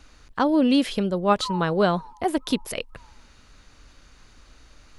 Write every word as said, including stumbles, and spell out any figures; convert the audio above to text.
I will leave him the watch in my will as a keepsake.